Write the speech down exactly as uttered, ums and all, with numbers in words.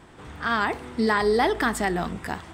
আর লাল লাল কাঁচা লঙ্কা।